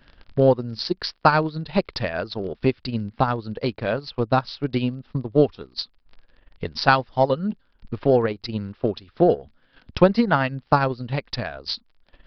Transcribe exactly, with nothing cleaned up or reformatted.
More than six thousand hectares, or fifteen thousand acres, were thus redeemed from the waters. In South Holland, before eighteen forty-four, twenty-nine thousand hectares.